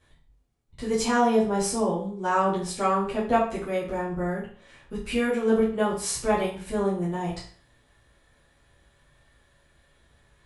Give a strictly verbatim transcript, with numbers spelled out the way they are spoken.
To the tally of my soul, loud and strong, kept up the gray-brown bird, with pure deliberate notes spreading, filling the night.